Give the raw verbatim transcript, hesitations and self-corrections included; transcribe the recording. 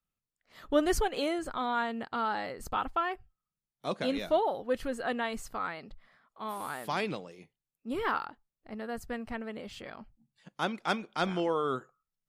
Well, and this one is on uh, Spotify. Okay, in yeah. full, which was a nice find. On finally, yeah, I know that's been kind of an issue. I'm I'm I'm more